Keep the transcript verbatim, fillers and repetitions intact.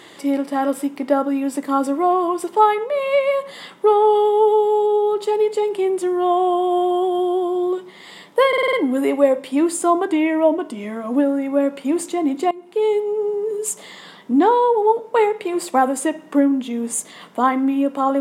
Tittle tattle, secret W's, the cause of Rosa, find me. Roll, Jenny Jenkins, roll. Then will he wear puce, oh my dear, oh my dear, or will he wear puce, Jenny Jenkins? No, I won't wear puce, rather sip prune juice. Find me a poly